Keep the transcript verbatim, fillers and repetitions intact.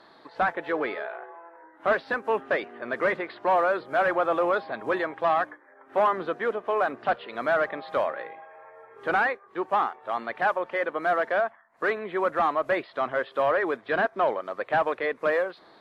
Sacagawea. Her simple faith in the great explorers Meriwether Lewis and William Clark forms a beautiful and touching American story. Tonight, DuPont on the Cavalcade of America brings you a drama based on her story with Jeanette Nolan of the Cavalcade Players